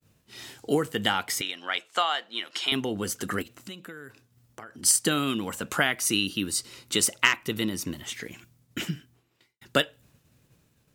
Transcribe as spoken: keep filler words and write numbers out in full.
orthodoxy and right thought. You know, Campbell was the great thinker. Barton Stone, orthopraxy. He was just active in his ministry. But